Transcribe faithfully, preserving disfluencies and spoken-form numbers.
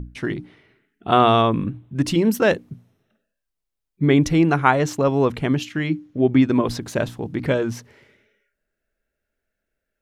tree. Um, the teams that maintain the highest level of chemistry will be the most successful because